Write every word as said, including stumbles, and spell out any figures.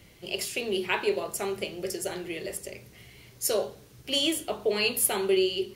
extremely happy about something which is unrealistic. So please appoint somebody